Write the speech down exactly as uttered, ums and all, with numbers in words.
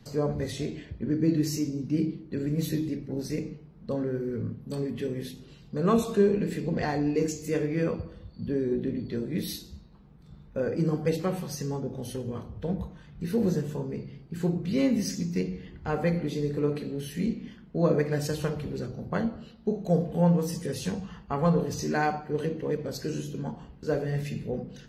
qui va empêcher le bébé de s'énider, de venir se déposer dans le dans l'utérus. Mais lorsque le fibrome est à l'extérieur de, de l'utérus, euh, il n'empêche pas forcément de concevoir. Donc, il faut vous informer. Il faut bien discuter avec le gynécologue qui vous suit ou avec la sage-femme qui vous accompagne pour comprendre votre situation avant de rester là à pleurer, pleurer parce que justement, vous avez un fibrome.